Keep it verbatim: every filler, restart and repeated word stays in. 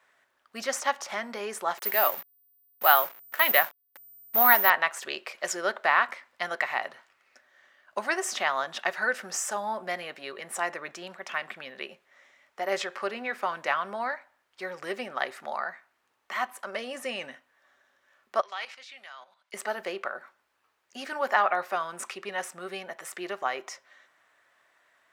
We just have ten days left to go. Well, kinda. More on that next week as we look back and look ahead. Over this challenge, I've heard from so many of you inside the Redeem Her Time community that as you're putting your phone down more, you're living life more. That's amazing. But life, as you know, is but a vapor. Even without our phones keeping us moving at the speed of light,